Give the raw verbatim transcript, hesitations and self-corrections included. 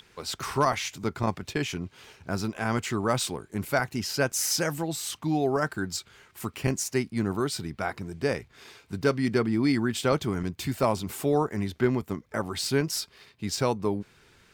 crushed the competition as an amateur wrestler. In fact, he set several school records for Kent State University back in the day. The W W E reached out to him in two thousand four, and he's been with them ever since. He's held the